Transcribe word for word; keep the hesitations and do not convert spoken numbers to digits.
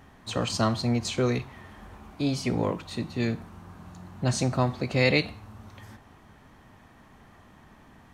or something. It's really easy work to do, nothing complicated.